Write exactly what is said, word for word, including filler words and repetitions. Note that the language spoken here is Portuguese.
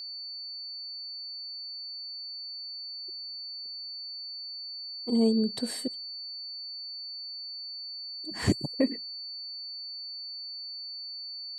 Ai, muito feio.